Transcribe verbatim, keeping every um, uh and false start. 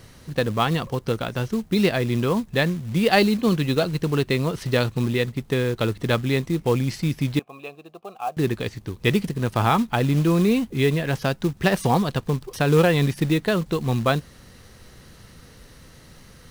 Kita ada banyak portal kat atas tu. Pilih iLindung, dan di iLindung tu juga kita boleh tengok sejarah pembelian kita. Kalau kita dah beli nanti, polisi sijil pembelian kita tu pun ada dekat situ. Jadi kita kena faham iLindung ni ianya adalah satu platform ataupun saluran yang disediakan untuk membantu